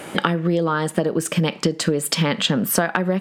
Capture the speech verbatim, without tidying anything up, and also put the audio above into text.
I realized that it was connected to his tantrums. So I reckon